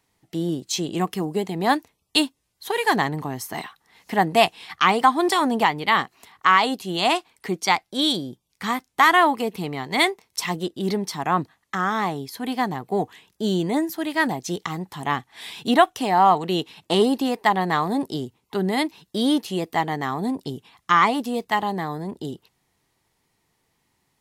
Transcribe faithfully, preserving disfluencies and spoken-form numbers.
B, G 이렇게 오게 되면 이 소리가 나는 거였어요. 그런데 I가 혼자 오는 게 아니라 I 뒤에 글자 E가 따라오게 되면은 자기 이름처럼 I 소리가 나고 E는 소리가 나지 않더라. 이렇게요. 우리 A 뒤에 따라 나오는 E 또는 E 뒤에 따라 나오는 E, I 뒤에 따라 나오는 E